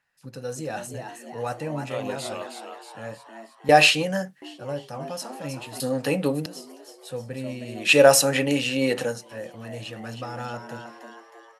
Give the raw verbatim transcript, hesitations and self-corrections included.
Fruta das I As, né, ou até onde a I A vai. É. E a China, ela tá um passo à frente, isso não tem dúvidas, sobre geração de energia, trans eh, uma energia mais barata,